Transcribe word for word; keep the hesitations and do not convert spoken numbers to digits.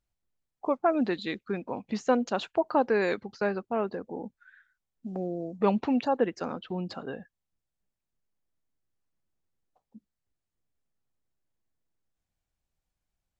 그걸 팔면 되지. 그니까 비싼 차 슈퍼카드 복사해서 팔아도 되고 뭐 명품 차들 있잖아. 좋은 차들.